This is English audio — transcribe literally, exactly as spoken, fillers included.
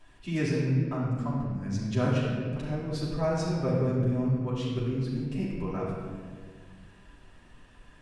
He is an uncompromising judge, but I will surprise her by going beyond what she believes me capable of.